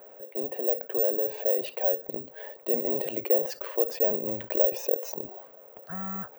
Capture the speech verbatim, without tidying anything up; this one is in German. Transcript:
intellektuelle Fähigkeiten dem Intelligenzquotienten gleichsetzen.